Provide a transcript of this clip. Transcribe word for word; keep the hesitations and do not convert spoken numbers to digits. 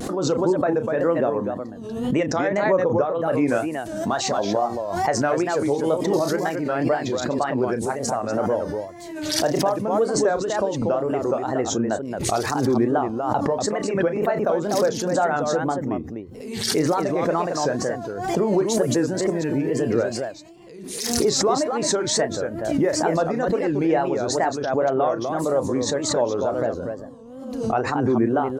was approved by the federal government. The entire network of Darul Madina, mashallah, has now reached a total of two hundred ninety-nine branches combined within Pakistan and abroad. A department was established called Darul Ifta Ahl Sunnat. Alhamdulillah, approximately twenty-five thousand questions are answered monthly. Islamic Economic Center, through which the business community is addressed. Islamic Research Center. Yes, Al-Madinatul Ilmiya was established where a large number of research scholars are present. Alhamdulillah.